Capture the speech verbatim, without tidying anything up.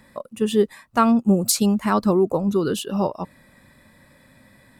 就是当母亲她要投入工作的时候